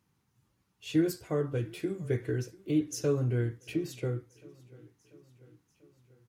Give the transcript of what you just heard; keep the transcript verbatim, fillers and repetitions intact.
She was powered by two Vickers eight-cylinder two-stroke